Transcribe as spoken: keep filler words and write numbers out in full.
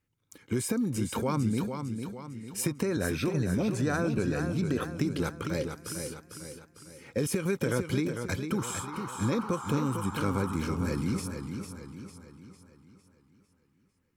Le samedi trois mai, c'était la journée mondiale de la liberté de la presse. Elle servait à rappeler à tous l'importance du travail des journalistes,